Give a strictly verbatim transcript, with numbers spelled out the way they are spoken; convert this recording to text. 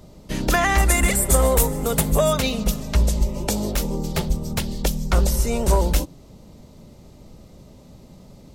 Maybe this love not for me. I'm single.